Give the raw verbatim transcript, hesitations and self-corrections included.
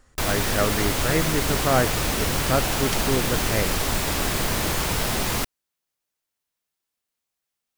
I shall be gravely surprised if such would prove the case.